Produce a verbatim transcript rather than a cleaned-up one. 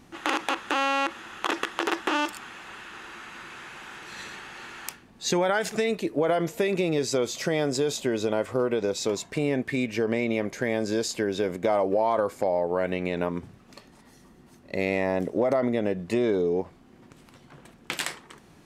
So what I think, what I'm thinking is those transistors, and I've heard of this, those P N P germanium transistors have got a waterfall running in them. And what I'm going to do